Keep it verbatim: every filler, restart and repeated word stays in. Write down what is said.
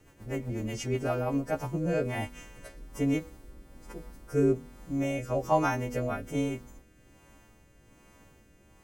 ได้อยู่ในชีวิตเราแล้วมันก็ต้องเลิกไงทีนี้คือเมย์เขาเข้ามาในจังหวะที่